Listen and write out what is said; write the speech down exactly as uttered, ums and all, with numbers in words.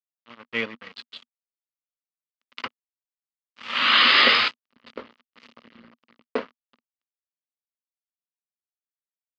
on a daily basis.